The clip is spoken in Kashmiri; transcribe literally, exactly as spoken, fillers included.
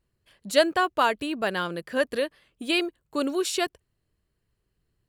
جنتا پارٹی بناونہٕ خٲطرٕ ییٚمۍ کُنوُہ شیتھ۔